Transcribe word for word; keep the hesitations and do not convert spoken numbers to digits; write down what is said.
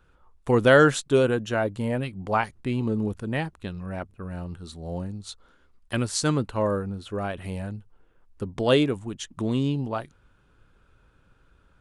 For there stood a gigantic black demon with a napkin wrapped around his loins, and a scimitar in his right hand, the blade of which gleamed like